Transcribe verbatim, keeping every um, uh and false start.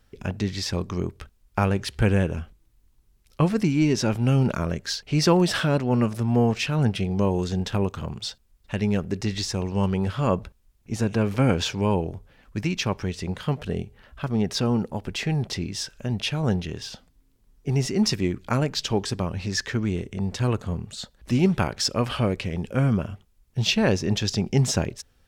at Digicel Group, Alex Pereira. Over the years I've known Alex, he's always had one of the more challenging roles in telecoms. Heading up the Digicel roaming hub is a diverse role, with each operating company having its own opportunities and challenges. In his interview, Alex talks about his career in telecoms, the impacts of Hurricane Irma, and shares interesting insights